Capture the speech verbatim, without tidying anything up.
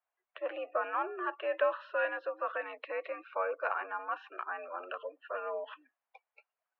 Der Libanon hat jedoch seine Souveränität infolge einer Masseneinwanderung verloren.